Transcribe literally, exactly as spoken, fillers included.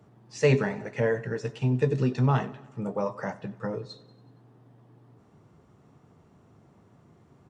savoring the characters that came vividly to mind from the well-crafted prose.